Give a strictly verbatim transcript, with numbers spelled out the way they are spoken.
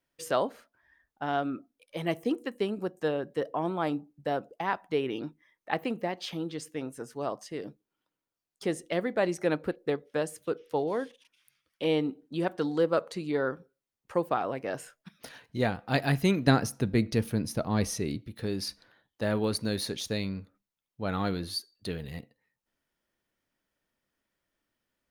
Self. Um, and I think the thing with the the online the app dating, I think that changes things as well too. 'Cause everybody's gonna put their best foot forward, and you have to live up to your profile, I guess. Yeah, I I think that's the big difference that I see because there was no such thing when I was doing it.